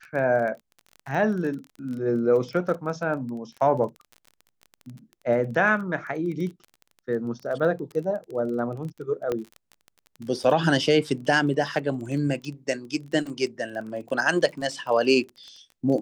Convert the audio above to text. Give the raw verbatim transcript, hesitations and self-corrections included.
فهل ل- ل- لأسرتك مثلا وأصحابك آه، دعم حقيقي ليك في مستقبلك وكده، ولا ملهمش دور قوي؟ بصراحة أنا شايف الدعم ده حاجة مهمة جدا جدا جدا. لما يكون عندك ناس حواليك